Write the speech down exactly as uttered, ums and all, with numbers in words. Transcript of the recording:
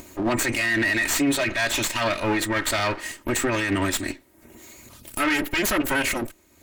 once again, and it seems like that's just how it always works out, which really annoys me. I mean, it's based on factual